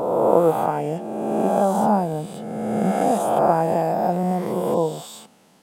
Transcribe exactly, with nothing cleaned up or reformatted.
Horrified, you know, impressed by that elemental.